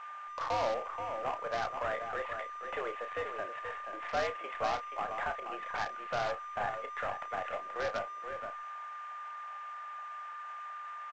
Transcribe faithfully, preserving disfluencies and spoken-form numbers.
Cole, not without great risk to his assistants, and saved his life by cutting his hat so that it dropped back in the river.